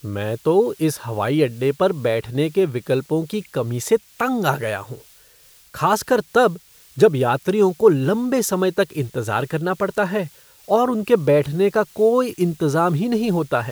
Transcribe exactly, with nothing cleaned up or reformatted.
मैं तो इस हवाई अड्डे पर बैठने के विकल्पों की कमी से तंग आ गया हूँ, खासकर तब जब यात्रियों को लंबे समय तक इंतजार करना पड़ता है और उनके बैठने का कोई इंतज़ाम ही नहीं होता है।